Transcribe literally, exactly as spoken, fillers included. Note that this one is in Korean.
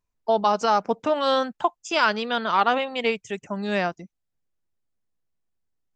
어, 맞아. 보통은 터키 아니면 아랍에미레이트를 경유해야 돼.